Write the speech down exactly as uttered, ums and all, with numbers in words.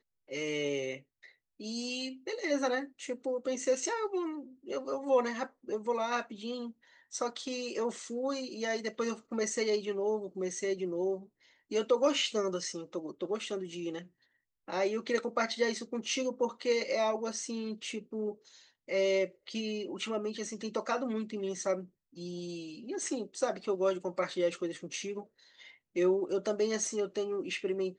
É, e beleza, né? Tipo, eu pensei assim, ah, eu vou, eu, eu vou, né? rap- Eu vou lá rapidinho. Só que eu fui e aí depois eu comecei a ir de novo, comecei a ir de novo. E eu tô gostando, assim, tô, tô gostando de ir, né? Aí eu queria compartilhar isso contigo porque é algo assim, tipo, é, que ultimamente assim tem tocado muito em mim, sabe? E, e assim, sabe que eu gosto de compartilhar as coisas contigo. Eu, eu também, assim, eu tenho experimentado